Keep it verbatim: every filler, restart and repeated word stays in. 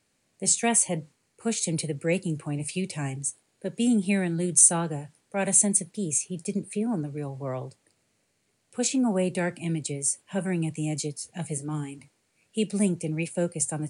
The stress had pushed him to the breaking point a few times, but being here in Lude's saga brought a sense of peace he didn't feel in the real world. Pushing away dark images hovering at the edges of his mind, he blinked and refocused on the